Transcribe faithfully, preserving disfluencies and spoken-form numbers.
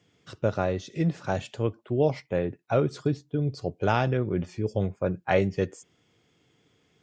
Der Fachbereich Infrastruktur stellt Ausrüstung zur Planung und Führung von Einsätzen her.